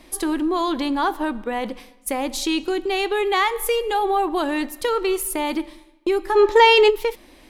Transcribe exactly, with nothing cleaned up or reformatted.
stood molding of her bread. Said she, good neighbor Nancy, no more words to be said. You complain in fifty